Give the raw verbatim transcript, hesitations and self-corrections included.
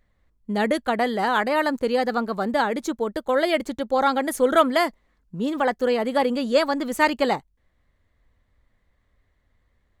நடுக்கடல்ல அடையாளம் தெரியாதவங்க வந்து அடிச்சு போட்டு கொள்ளையடிச்சுட்டு போறாங்கன்னு சொல்றோம்ல, மீன்வளத்துறை அதிகாரிங்க ஏன் வந்து விசாரிக்கல?